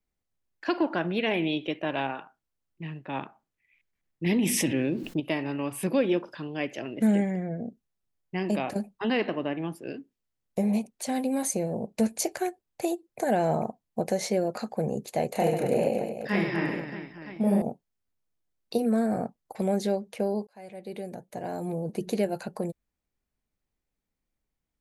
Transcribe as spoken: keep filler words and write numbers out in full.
過去か未来に行けたら、なんか、何するみたいなのをすごいよく考えちゃうんですけど、うん、なんか、えっと、考えたことあります？めっちゃありますよ。どっちかって言ったら、私は過去に行きたいタイプで、はいはいはいはい。もう、今、この状況を変えられるんだったら、もうできれば過去に